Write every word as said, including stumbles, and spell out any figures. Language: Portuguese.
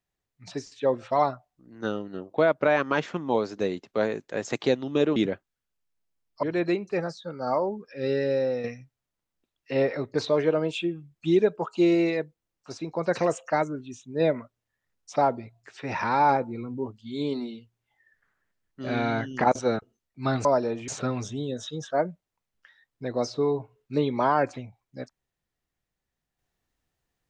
Não sei se você já ouviu falar. Não, não. Qual é a praia mais famosa daí? Tipo, essa aqui é número Mira. Jurerê Internacional é, é... O pessoal geralmente pira porque você encontra aquelas casas de cinema, sabe? Ferrari, Lamborghini, hum. a casa... Mas, olha, junçãozinha assim, sabe? Negócio Neymar, tem... Né?